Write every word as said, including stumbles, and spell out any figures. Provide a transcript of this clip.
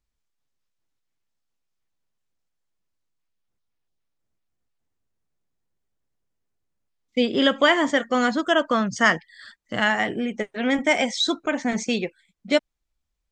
Sí, y lo puedes hacer con azúcar o con sal. O sea, literalmente es súper sencillo. Yo